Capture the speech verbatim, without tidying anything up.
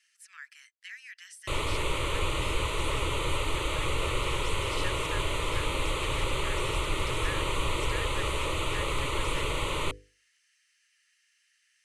Market. They're your destination.